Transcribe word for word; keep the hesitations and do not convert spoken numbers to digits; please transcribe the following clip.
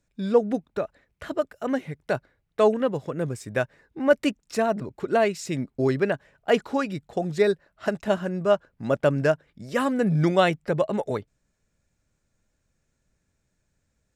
ꯂꯧꯕꯨꯛꯇ ꯊꯕꯛ ꯑꯃꯍꯦꯛꯇ ꯇꯧꯅꯕ ꯍꯣꯠꯅꯕꯁꯤꯗ ꯃꯇꯤꯛ ꯆꯥꯗꯕ ꯈꯨꯠꯂꯥꯏꯁꯤꯡ ꯑꯣꯏꯕꯅ ꯑꯩꯈꯣꯏꯒꯤ ꯈꯣꯡꯖꯦꯜ ꯍꯟꯊꯍꯟꯕ ꯃꯇꯝꯗ ꯌꯥꯝꯅ ꯅꯨꯡꯉꯥꯏꯇꯕ ꯑꯃ ꯑꯣꯏ ꯫